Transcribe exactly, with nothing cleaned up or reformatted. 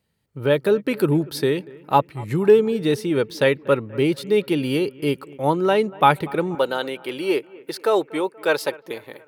वैकल्पिक रूप से, आप यूडेमी जैसी वेबसाइट पर बेचने के लिए एक ऑनलाइन पाठ्यक्रम बनाने के लिए इसका उपयोग कर सकते हैं।